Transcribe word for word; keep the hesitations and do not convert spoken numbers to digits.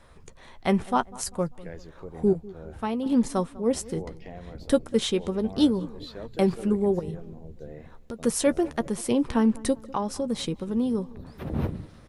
and fought the scorpion, who, finding himself worsted, took the shape of an eagle and flew away. But the serpent at the same time took also the shape of an eagle.